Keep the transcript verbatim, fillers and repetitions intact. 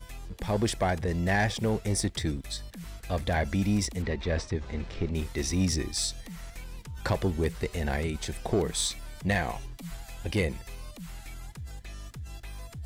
published by the National Institutes of Diabetes and Digestive and Kidney Diseases, coupled with the N I H, of course. Now, again,